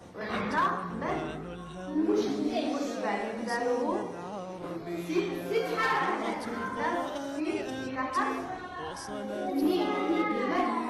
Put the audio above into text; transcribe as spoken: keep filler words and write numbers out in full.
وهنا مش مش بعد بدالو ست ست حركات ست حركات